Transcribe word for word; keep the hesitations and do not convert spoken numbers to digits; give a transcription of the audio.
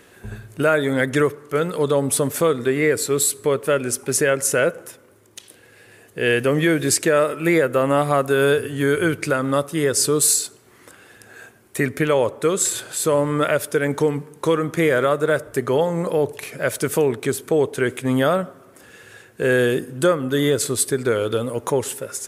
lärjungagruppen och de som följde Jesus på ett väldigt speciellt sätt. De judiska ledarna hade ju utlämnat Jesus till Pilatus, som efter en korrumperad rättegång och efter folkets påtryckningar dömde Jesus till döden och korsfäste.